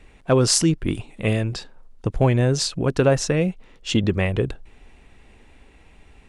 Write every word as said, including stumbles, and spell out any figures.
I was sleepy, and the point is, what did I say? She demanded.